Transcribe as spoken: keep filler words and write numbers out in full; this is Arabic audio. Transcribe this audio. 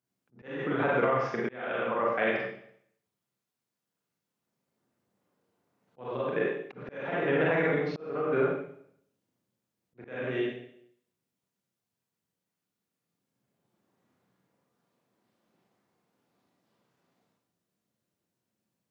متهيألي كل حد راح اسكندرية على الأقل مرة في حياته. والله ده ده حاجة جميلة، حاجة في صد رد ده بتعمل إيه؟